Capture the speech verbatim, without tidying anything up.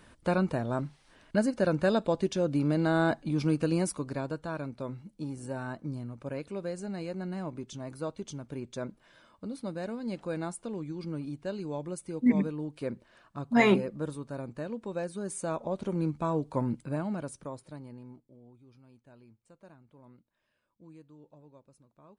Tarantela. Naziv Tarantela potiče od imena južnoitalijanskog grada Taranto i za njeno poreklo vezana je jedna neobična, egzotična priča, odnosno verovanje koje je nastalo u južnoj Italiji u oblasti oko ove luke, a koje brzu tarantelu povezuje sa otrovnim paukom, veoma rasprostranjenim u južnoj Italiji, sa tarantulom. U jedu ovog opasnog pauka